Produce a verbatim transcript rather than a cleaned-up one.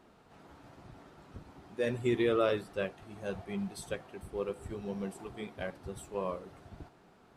Then he realized that he had been distracted for a few moments looking at the sword.